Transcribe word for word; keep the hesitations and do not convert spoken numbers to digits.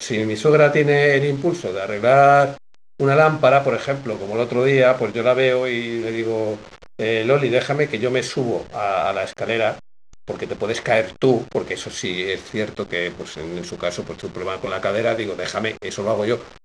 si mi suegra tiene el impulso de arreglar una lámpara, por ejemplo, como el otro día, pues yo la veo y le digo, eh, Loli, déjame que yo me subo a, a la escalera, porque te puedes caer tú, porque eso sí es cierto que pues en, en su caso pues tu problema con la cadera, digo, déjame, eso lo hago yo.